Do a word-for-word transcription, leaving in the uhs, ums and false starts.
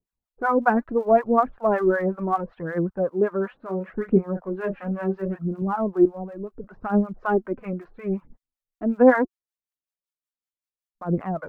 Go back to the whitewashed library of the monastery, with that liver still in shrieking requisition, as it had been loudly while they looked at the silent sight they came to see, and there, by the abbot.